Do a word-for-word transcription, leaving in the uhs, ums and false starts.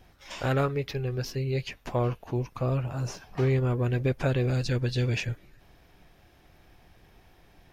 الان میتونه مثل یک پارکورکار از روی موانع بپره و جابجا بشه.